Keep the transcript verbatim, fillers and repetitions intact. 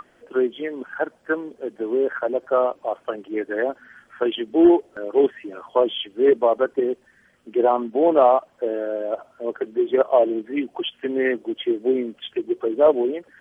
رژیم هر کم دوی خلقا آسانگیه ده فجبو روسیا خوش و بابت گرانبونا وقت دیجا آلوزی و کشتن گوچه بوین تشتی پیدا بوین